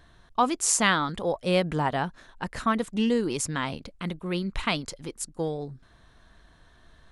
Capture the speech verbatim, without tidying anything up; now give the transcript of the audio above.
Of its sound or air bladder, a kind of glue is made, and a green paint of its gall.